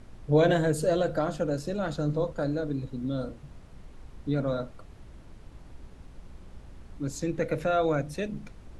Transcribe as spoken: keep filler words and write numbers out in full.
وانا هسألك عشر اسئلة عشان اتوقع اللعب اللي في دماغك. ايه رأيك؟ بس انت كفاءة وهتسد.